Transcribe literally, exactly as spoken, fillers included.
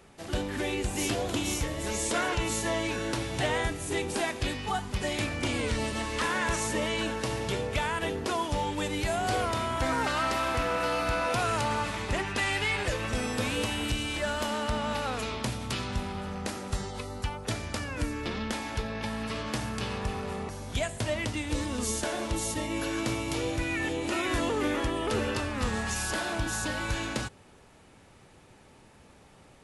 The crazy kids and some say that's exactly what they did. And I say you gotta go with your heart. And baby, look who we are. Yes, they do. Some say.